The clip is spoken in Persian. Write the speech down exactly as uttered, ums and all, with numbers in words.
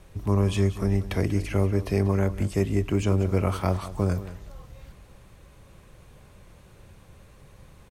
مراجعه کنید تا یک رابطه مربیگری دو جانبه را خلق کند.